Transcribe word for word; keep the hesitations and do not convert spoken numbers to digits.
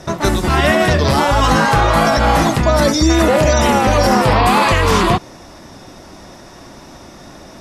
Aê, do lado. Que pariu, cara.